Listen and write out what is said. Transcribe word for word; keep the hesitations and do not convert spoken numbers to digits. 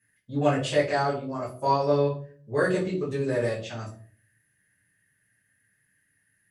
you want to check out, you want to follow, where can people do that at, Chauncey?